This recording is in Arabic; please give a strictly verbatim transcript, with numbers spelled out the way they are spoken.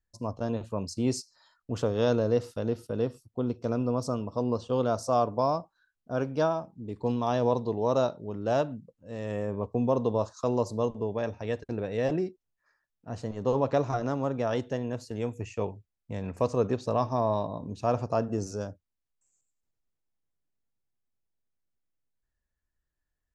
مصنع تاني في رمسيس، وشغال الف الف الف كل الكلام ده. مثلا بخلص شغلي على الساعه أربعة، ارجع بيكون معايا برضو الورق واللاب، أه بكون برضو بخلص برضو باقي الحاجات اللي باقيالي عشان يدوبك الحق انام وارجع اعيد تاني نفس اليوم في الشغل. يعني الفتره دي بصراحه مش عارف اتعدي ازاي.